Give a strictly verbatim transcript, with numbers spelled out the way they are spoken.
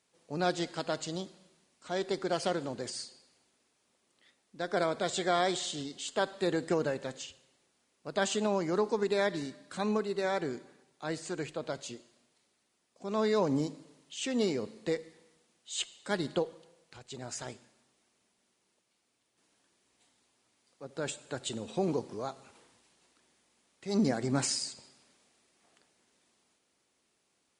同じ形に変えてくださるのです。だから私が愛し慕っている兄弟たち、私の喜びであり冠である愛する人たち、このように主によってしっかりと立ちなさい。私たちの本国は天にあります。